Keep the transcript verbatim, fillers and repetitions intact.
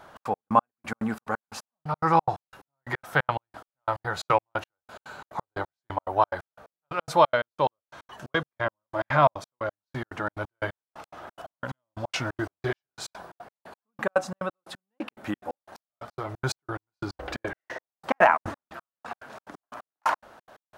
For might I join you for breakfast? Not at all. I get family. I'm here so much. I hardly ever see my wife. That's why I installed a webcam at my house so I can see her during the day. Right now I'm watching her do the dishes. In God's name are those two naked people? That's uh, Mister and Missus Dish. Get out!